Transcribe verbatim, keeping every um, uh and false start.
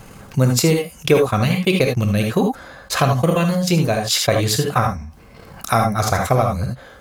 मोनसे गेवखानाय पेकेट मोननायखौ सानहरबानो जिंगा सिखायोसो आं आं आसा खालामो